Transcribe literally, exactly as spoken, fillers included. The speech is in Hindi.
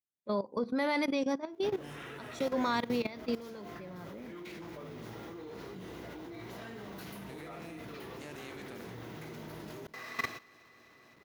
तो उसमें मैंने देखा था कि अक्षय कुमार भी है, तीनों लोग थे वहां पे। यार ये भी तो है।